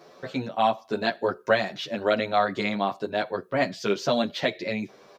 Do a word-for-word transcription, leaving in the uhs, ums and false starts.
working off the network branch and running our game off the network branch. So if someone checked any